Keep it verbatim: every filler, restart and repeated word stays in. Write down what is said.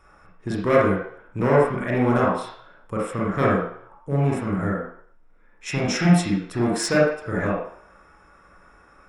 his brother, nor from anyone else, but from her, only from her. She entreats you to accept her help.